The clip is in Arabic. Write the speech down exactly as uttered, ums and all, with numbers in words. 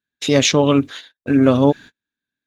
فيها شغل اللي هو